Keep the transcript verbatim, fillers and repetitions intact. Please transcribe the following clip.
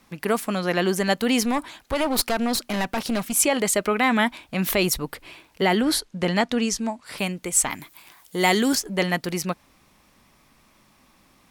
Micrófonos de la Luz del Naturismo, puede buscarnos en la página oficial de este programa en Facebook, La Luz del Naturismo Gente Sana. La Luz del Naturismo